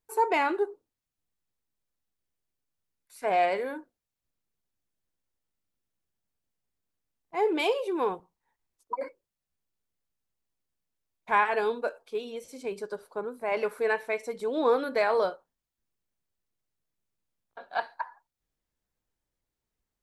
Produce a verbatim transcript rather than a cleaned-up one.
Sabendo. Sério? É mesmo? Caramba, que isso, gente? Eu tô ficando velha. Eu fui na festa de um ano dela.